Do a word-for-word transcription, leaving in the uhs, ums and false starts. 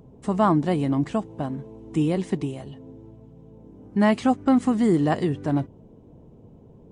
får vandra genom kroppen, del för del. När kroppen får vila utan att